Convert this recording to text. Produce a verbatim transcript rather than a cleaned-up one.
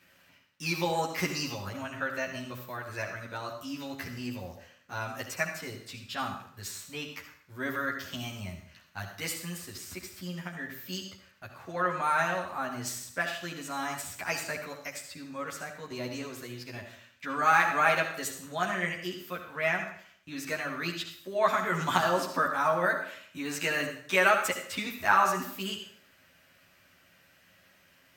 Evel Knievel. Anyone heard that name before? Does that ring a bell? Evel Knievel um, attempted to jump the Snake River Canyon, a distance of sixteen hundred feet, a quarter mile on his specially designed SkyCycle X two motorcycle. The idea was that he was going to ride, ride up this one hundred eight foot ramp. He was going to reach four hundred miles per hour. He was going to get up to two thousand feet.